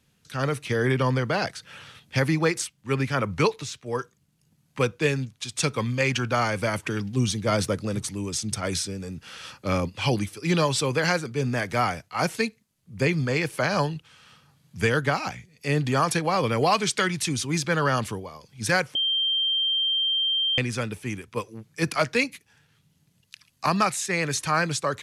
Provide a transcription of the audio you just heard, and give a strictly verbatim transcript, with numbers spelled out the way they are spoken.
kind of carried it on their backs. Heavyweights really kind of built the sport, but then just took a major dive after losing guys like Lennox Lewis and Tyson and uh, Holyfield. You know, so there hasn't been that guy. I think they may have found their guy in Deontay Wilder. Now, Wilder's thirty-two, so he's been around for a while. He's had four and he's undefeated. But it, I think, I'm not saying it's time to start